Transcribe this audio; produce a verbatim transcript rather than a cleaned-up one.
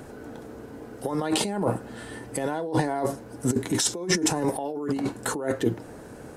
on my camera, and I will have the exposure time already corrected.